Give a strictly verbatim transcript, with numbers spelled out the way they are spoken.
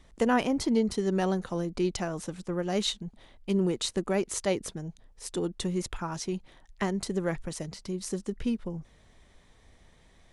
Then I entered into the melancholy details of the relation in which the great statesman stood to his party and to the representatives of the people.